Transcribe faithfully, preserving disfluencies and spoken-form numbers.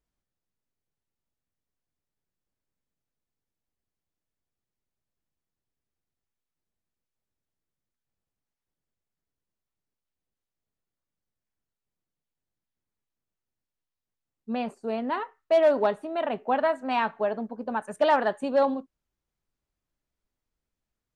Me suena, pero igual si me recuerdas, me acuerdo un poquito más. Es que la verdad sí veo mucho.